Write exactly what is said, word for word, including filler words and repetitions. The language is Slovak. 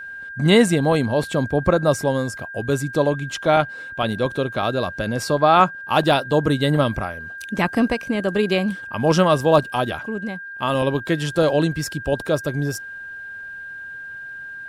Dnes je mojím hosťom popredná slovenská obezitologička, pani doktorka Adela Penesová. Aďa, dobrý deň vám prajem. Ďakujem pekne, dobrý deň. A môžem vás volať Aďa? Kľudne. Áno, lebo keďže to je olympijský podcast, tak my